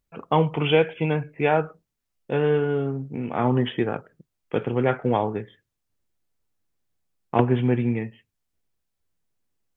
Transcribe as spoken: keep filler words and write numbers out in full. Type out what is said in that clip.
a um projeto financiado eh, à universidade para trabalhar com algas, algas marinhas.